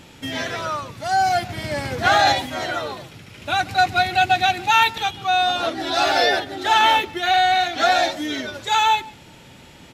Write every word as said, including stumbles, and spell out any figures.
Doctor బైరన్న గారి నాయకత్వం. జై భీమ్.